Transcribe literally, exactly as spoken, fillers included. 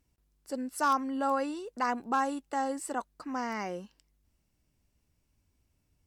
จนซอมลอยดามใบเตยสรกขมาย